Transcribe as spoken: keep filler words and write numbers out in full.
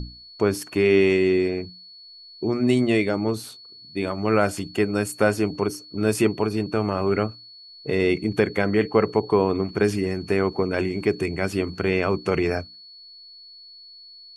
pues que un niño, digamos, digámoslo así, que no está cien por ciento, no es cien por ciento maduro, eh, intercambie el cuerpo con un presidente o con alguien que tenga siempre autoridad.